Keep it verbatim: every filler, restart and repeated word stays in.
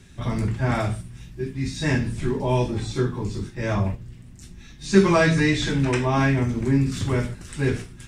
on the path that descend through all the circles of hell. Civilization will lie on the windswept cliff